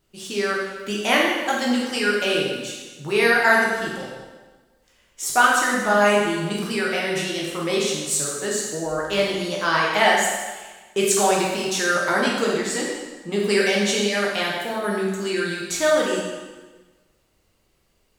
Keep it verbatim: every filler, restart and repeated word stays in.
Here, the end of the nuclear age. Where are the people? Sponsored by the Nuclear Energy Information Service, or N E I S, it's going to feature Arnie Gundersen, nuclear engineer and former nuclear utility